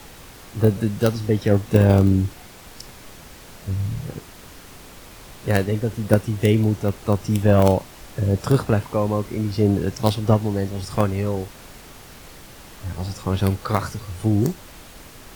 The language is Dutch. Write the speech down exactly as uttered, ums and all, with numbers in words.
dat, dat, dat is een beetje ook de... Um, uh, ja, ik denk dat die, dat die weemoed, dat, dat die wel uh, terug blijft komen. Ook in die zin, het was op dat moment was het gewoon heel... Ja, was het gewoon zo'n krachtig gevoel.